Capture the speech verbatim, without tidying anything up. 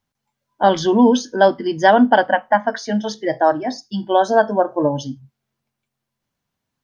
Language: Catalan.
Els zulus la utilitzaven per a tractar afeccions respiratòries, inclosa la tuberculosi.